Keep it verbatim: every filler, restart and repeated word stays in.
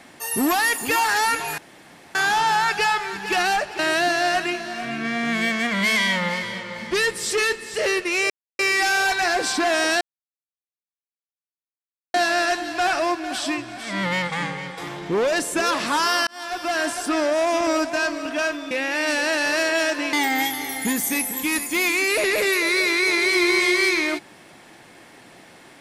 وكأن آدم كأني بتشدني علشان ما أمشي، وسحابة سودا مغمياني في سكتي